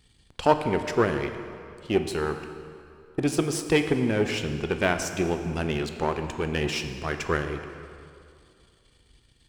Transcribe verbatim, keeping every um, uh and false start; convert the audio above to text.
"Talking of trade," he observed, "it is a mistaken notion that a vast deal of money is brought into a nation by trade.